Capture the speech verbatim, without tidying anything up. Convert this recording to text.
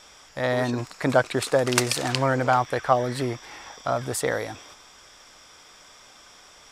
and conduct your studies and learn about the ecology of this area.